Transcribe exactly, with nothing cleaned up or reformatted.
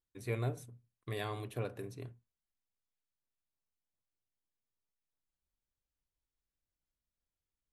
mencionas me llama mucho la atención.